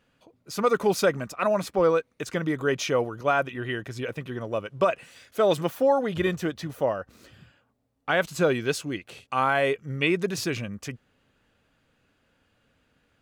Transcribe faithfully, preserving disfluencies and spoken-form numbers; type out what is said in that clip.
some other cool segments. I don't want to spoil it. It's going to be a great show. We're glad that you're here because I think you're going to love it. But, fellas, before we get into it too far, I have to tell you, this week, I made the decision to